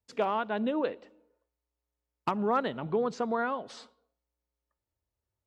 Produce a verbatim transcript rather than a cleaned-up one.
God, I knew it. I'm running. I'm going somewhere else.